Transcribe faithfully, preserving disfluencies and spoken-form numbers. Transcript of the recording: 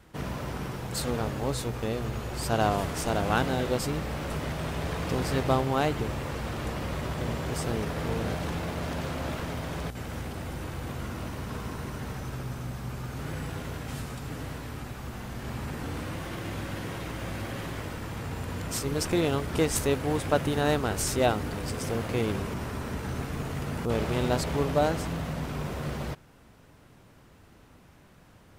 Sogamoso, creo, Saravana, algo así. Entonces vamos a ello. Vamos a ir por aquí. Sí me escribieron que este bus patina demasiado, entonces tengo que coger bien las curvas.